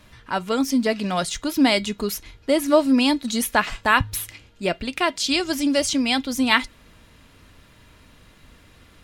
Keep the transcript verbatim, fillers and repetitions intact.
Avanço em diagnósticos médicos, desenvolvimento de startups e aplicativos e investimentos em arte